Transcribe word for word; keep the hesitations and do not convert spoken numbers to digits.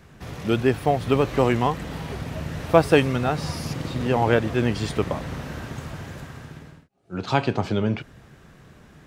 de défense de votre corps humain face à une menace qui en réalité n'existe pas. Le trac est un phénomène tout